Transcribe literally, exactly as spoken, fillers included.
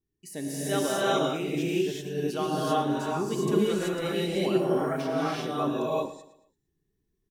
Since Stella engaged that he's on the moving to the more, rushing on the boat.